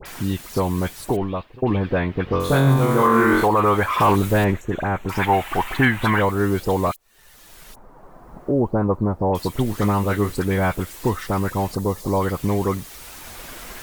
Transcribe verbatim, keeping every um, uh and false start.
gick som ett skållatroll helt enkelt. Och sen miljarder U S-dollar, då är vi halvvägs till Apples nivå på tusen miljarder U S-dollar. Och sen då som jag sa, så torsdagen andra augusti blev Apple första amerikanska börsbolaget att nå då